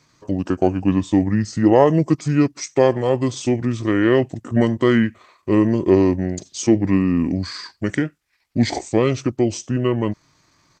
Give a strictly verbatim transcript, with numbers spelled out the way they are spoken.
publiquei qualquer coisa sobre isso e lá nunca te ia postar nada sobre Israel, porque mantei hum, hum, sobre os, como é que é? Os reféns que a Palestina mantém.